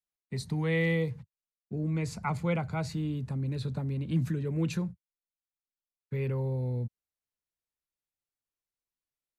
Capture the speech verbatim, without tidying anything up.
Estuve un mes afuera casi, también eso también influyó mucho, pero